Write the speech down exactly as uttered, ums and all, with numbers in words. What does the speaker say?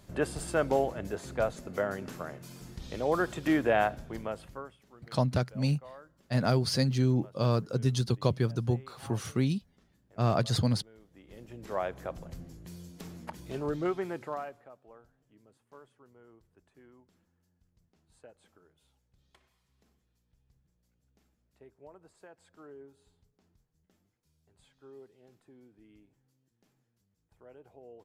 Disassemble and discuss the bearing frame. In order to do that, we must first remove contact me and I will send you uh, a digital copy of the book for free. Uh, I just want to remove the engine drive coupling. In removing the drive coupler, you must first remove the two set screws. Take one of the set screws and screw it into the threaded hole